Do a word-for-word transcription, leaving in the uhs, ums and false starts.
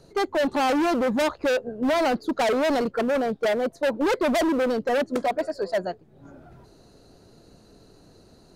C'est contrarié de voir que moi, en tout cas, il y a un caméra Internet. Il faut mettre au bas niveau d'Internet, mais après, c'est sur ça.